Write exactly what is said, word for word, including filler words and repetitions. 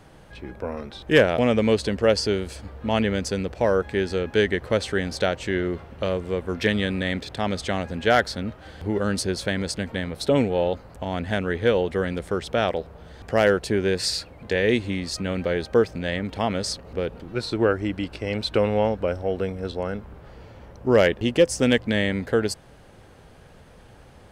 Shoot, bronze. Yeah, one of the most impressive monuments in the park is a big equestrian statue of a Virginian named Thomas Jonathan Jackson, who earns his famous nickname of Stonewall on Henry Hill during the first battle. Prior to this day, he's known by his birth name, Thomas, but... This is where he became Stonewall, by holding his line? Right. He gets the nickname Curtis